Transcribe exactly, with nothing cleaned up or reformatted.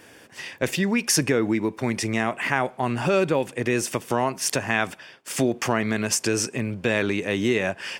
A few weeks ago, we were pointing out how unheard of it is for France to have four prime ministers in barely a year.